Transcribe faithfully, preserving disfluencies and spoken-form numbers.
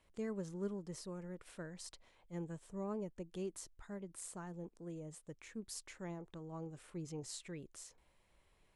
There was little disorder at first, and the throng at the gates parted silently as the troops tramped along the freezing streets.